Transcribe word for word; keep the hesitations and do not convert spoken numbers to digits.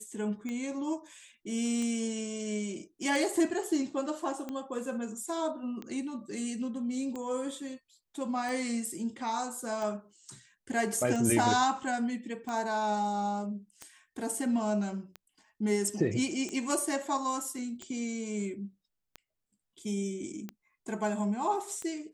tranquilo. E, e aí é sempre assim, quando eu faço alguma coisa mesmo sábado e no, e no domingo hoje estou mais em casa para descansar, para me preparar para a semana mesmo. E, e, e você falou assim que, que trabalha home office,